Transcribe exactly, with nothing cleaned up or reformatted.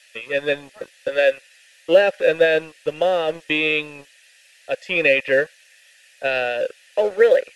and then and then left, and then the mom being a teenager. Uh, oh, really?